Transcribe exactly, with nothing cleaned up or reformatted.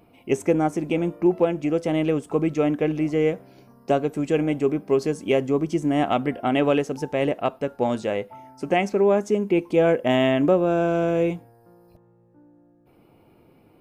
इसके Nasir gaming two point zero channel है, उसको भी ज्वाइन कर लीजिए ताकि फ्यूचर में जो भी प्रोसेस या जो भी चीज़ नया अपडेट आने वाले सबसे पहले आप तक पहुंच जाए। So thanks for watching, take care and bye bye.